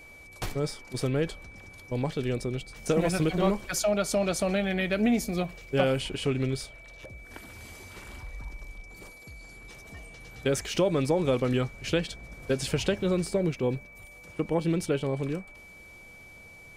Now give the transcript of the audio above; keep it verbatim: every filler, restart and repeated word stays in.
Nice. Wo ist dein Mate? Warum macht er die ganze Zeit nichts? Ist da irgendwas zu mitnehmen noch? Der Sound, der Sound, der Sound. Nee, nee, nee, der hat Minis und so. Ja, ja, ich, ich hol die Minis. Der ist gestorben in Storm gerade bei mir. Wie schlecht. Der hat sich versteckt und ist an Storm gestorben. Ich brauche die Münze gleich nochmal von dir.